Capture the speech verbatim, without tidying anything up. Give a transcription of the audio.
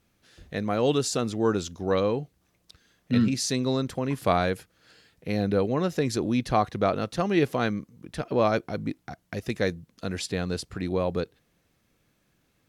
And my oldest son's word is grow, and mm. he's single and twenty-five. And uh, one of the things that we talked about, now tell me if I'm, t- well, I, I, I think I understand this pretty well, but